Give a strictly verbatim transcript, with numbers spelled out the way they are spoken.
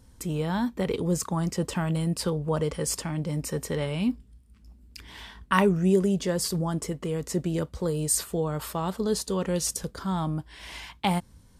idea that it was going to turn into what it has turned into today. I really just wanted there to be a place for fatherless daughters to come and